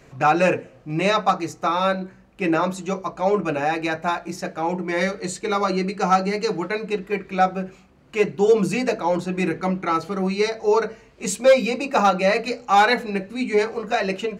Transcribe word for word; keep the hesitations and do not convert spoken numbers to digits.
Dollar नया पाकिस्तान के नाम से जो अकाउंट बनाया गया था इस अकाउंट में आए। इसके अलावा ये भी कहा गया है कि वुटन क्रिकेट क्लब के दो मजीद अकाउंट से भी रकम ट्रांसफर हुई है और इसमें यह भी कहा गया है कि आर एफ नकवी जो है उनका इलेक्शन